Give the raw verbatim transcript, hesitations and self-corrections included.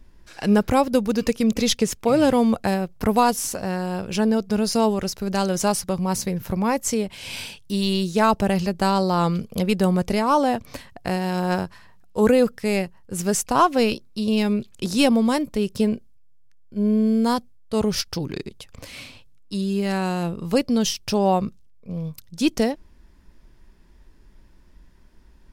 Направду, буду таким трішки спойлером. Про вас вже неодноразово розповідали в засобах масової інформації, і я переглядала відеоматеріали, уривки з вистави, і є моменти, які надто розчулюють. І видно, що діти